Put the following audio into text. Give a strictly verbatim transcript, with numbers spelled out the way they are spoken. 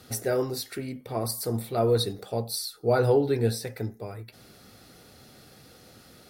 down the street past some flowers in pots while holding a second bike.